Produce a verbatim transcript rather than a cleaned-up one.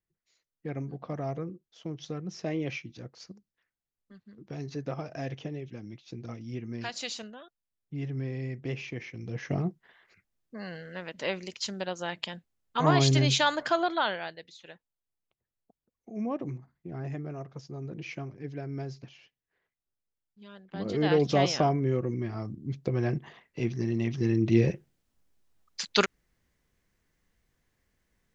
Yarın bu kararın sonuçlarını sen yaşayacaksın. Hı hı. Bence daha erken evlenmek için, daha yirmi Kaç yaşında? yirmi beş yaşında şu an. Hmm, evet, evlilik için biraz erken. Ama işte Aynen. nişanlı kalırlar herhalde bir süre. Umarım. Yani hemen arkasından da nişan evlenmezler. Yani Ama bence de öyle erken olacağını ya. sanmıyorum ya. Muhtemelen evlenin evlenin diye Tuttur